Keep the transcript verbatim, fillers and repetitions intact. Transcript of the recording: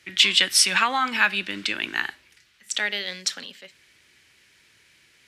Jiu-Jitsu. How long have you been doing that? It started in twenty fifteen.